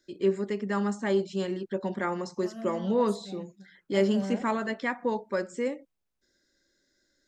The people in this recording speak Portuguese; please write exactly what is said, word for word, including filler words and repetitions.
eu vou ter que dar uma saidinha ali pra comprar umas coisas pro Ah, almoço certo. e a gente se Aham. fala daqui a pouco, pode ser?